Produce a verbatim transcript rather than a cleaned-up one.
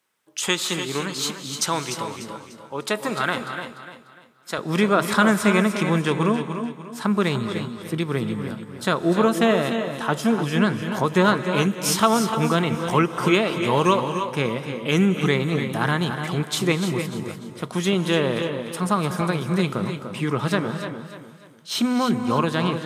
최신 이론은 십이 차원 비동입니다. 어쨌든 간에 자, 우리가 사는 세계는 기본적으로 삼 브레인이죠. 삼 브레인이고요. 자, 오브럿의 다중우주는 거대한 N차원 공간인 벌크의 여러 개의 N 브레인이 나란히 병치되어 있는 모습입니다. 자, 굳이 이제 상상하기가 상당히 힘드니까요. 비유를 하자면 신문 여러 장이